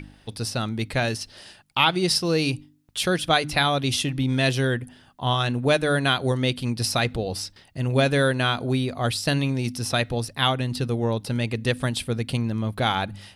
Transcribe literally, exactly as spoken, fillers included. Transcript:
to some, because obviously church vitality should be measured on whether or not we're making disciples and whether or not we are sending these disciples out into the world to make a difference for the kingdom of God.